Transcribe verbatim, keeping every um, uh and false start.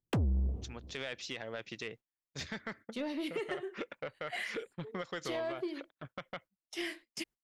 什么 J Y P 还是 Y P J？J Y P 那会怎么办？